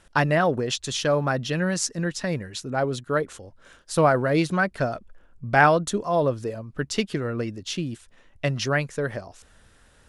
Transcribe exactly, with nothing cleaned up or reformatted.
I now wished to show my generous entertainers that I was grateful, so I raised my cup, bowed to all of them, particularly the chief, and drank their health.